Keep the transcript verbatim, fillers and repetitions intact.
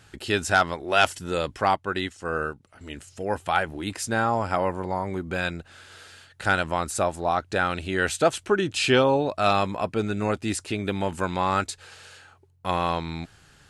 The kids haven't left the property for, I mean, four or five weeks now, however long we've been kind of on self-lockdown here. Stuff's pretty chill um, up in the Northeast Kingdom of Vermont. Um,